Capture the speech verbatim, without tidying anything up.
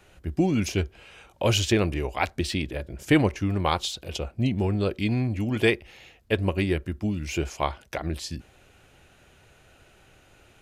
bebudelse, også selvom det jo ret beset er den femogtyvende marts, altså ni måneder inden juledag, at Maria bebudelse fra gammel tid.